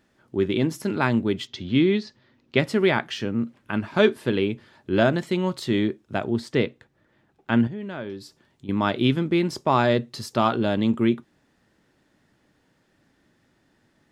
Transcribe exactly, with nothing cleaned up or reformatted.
with instant language to use, get a reaction, and hopefully learn a thing or two that will stick. And who knows, you might even be inspired to start learning Greek.